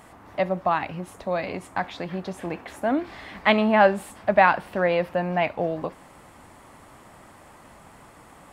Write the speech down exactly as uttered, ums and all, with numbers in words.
ever bite his toys. Actually, he just licks them, and he has about three of them. They all look